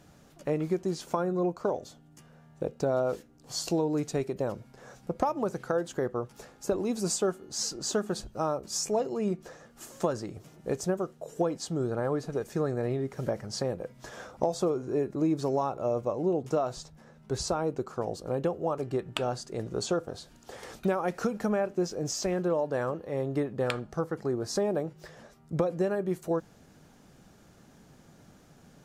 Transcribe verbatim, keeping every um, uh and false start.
and you get these fine little curls that uh, slowly take it down. The problem with a card scraper is that it leaves the surf surface uh, slightly fuzzy. It's never quite smooth, and I always have that feeling that I need to come back and sand it. Also, it leaves a lot of uh, little dust beside the curls, and I don't want to get dust into the surface. Now, I could come at this and sand it all down and get it down perfectly with sanding, but then I'd be forced